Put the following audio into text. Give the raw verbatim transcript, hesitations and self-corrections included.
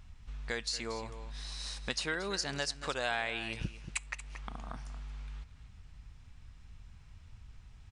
go to your materials and let's put a uh,